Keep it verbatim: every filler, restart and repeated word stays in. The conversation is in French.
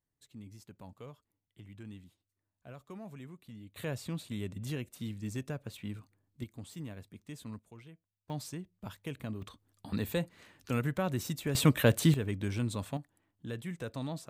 qui n'existe pas encore et lui donner vie. Alors comment voulez-vous qu'il y ait création s'il y a des directives, des étapes à suivre, des consignes à respecter selon le projet pensé par quelqu'un d'autre ? En effet, dans la plupart des situations créatives avec de jeunes enfants, l'adulte a tendance